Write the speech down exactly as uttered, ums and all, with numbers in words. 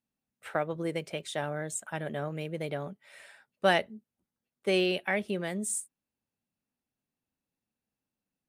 Probably they take showers. I don't know. Maybe they don't. But they are humans.